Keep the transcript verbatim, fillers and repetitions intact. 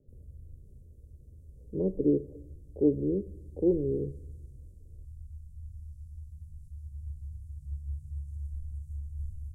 Смотреть Куми Куми.